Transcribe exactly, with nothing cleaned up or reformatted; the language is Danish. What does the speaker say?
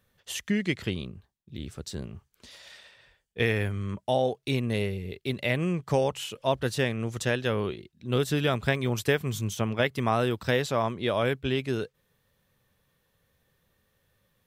Skyggekrigen lige for tiden. Øhm, og en, øh, en anden kort opdatering, nu fortalte jeg jo noget tidligere omkring Jon Steffensen, som rigtig meget jo kredser om i øjeblikket,